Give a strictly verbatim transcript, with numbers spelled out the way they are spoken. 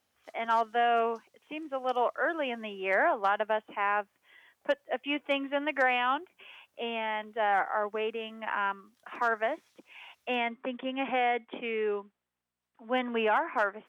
And although it seems a little early in the year, a lot of us have put a few things in the ground and uh, are waiting um, harvest and thinking ahead to when we are harvesting